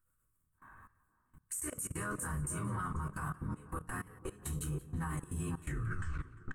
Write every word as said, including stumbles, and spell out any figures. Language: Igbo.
Steeti Delta dị mma maka mmepụta ejiji na ihe nkiri.